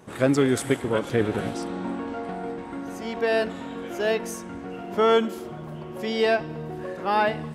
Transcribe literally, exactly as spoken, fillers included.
Renzo, you speak about table tennis. Sieben, sechs, fünf, vier, drei.